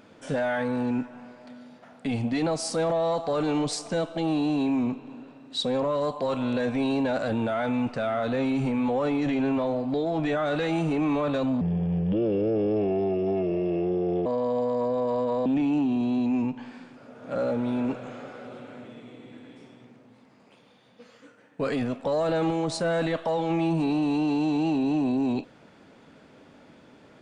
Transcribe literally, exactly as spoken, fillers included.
نستعين اهدنا الصراط المستقيم صراط الذين أنعمت عليهم غير المغضوب عليهم ولا الضالين آمين. وإذ قال موسى لقومه